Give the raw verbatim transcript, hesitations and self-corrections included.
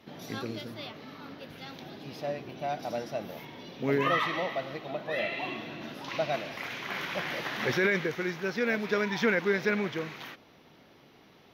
Aunque sea, aunque sea mucho. Y sabe que está avanzando. Muy bien. El próximo vas a hacer con más poder, más ganas. Excelente, felicitaciones y muchas bendiciones, cuídense mucho.